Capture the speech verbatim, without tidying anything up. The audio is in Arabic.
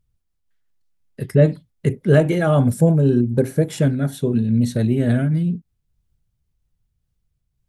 تلاقي تلاقي اه مفهوم البرفكشن نفسه، المثالية يعني.